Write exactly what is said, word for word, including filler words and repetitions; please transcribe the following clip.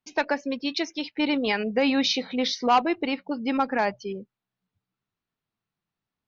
чисто косметических перемен, дающих лишь слабый привкус демократии.